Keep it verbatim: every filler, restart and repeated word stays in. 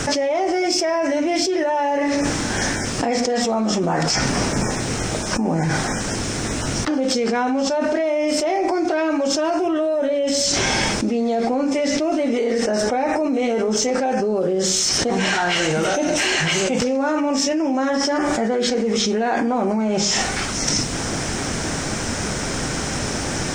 Cheia deixa de vigilar. A estas vamos en marcha. Bueno. Cando chegamos a Presa encontramos a Dolores. Viña con cesto de verzas para comer os segadores. E vamos en marcha e deixa de vigilar. Non, non é iso.